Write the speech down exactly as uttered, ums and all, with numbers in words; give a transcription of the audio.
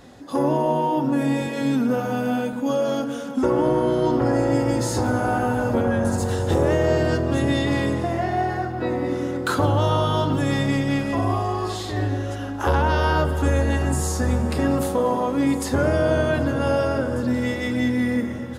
Hold me like we're lonely sirens. Help me, help me, calm the ocean. I've been sinking for eternity.